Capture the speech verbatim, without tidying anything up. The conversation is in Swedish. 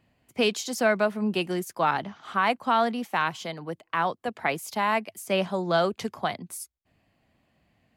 Paige DeSorbo from Giggly Squad. High quality fashion without the price tag. Say hello to Quince.